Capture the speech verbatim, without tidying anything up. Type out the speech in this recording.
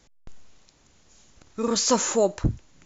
русофоб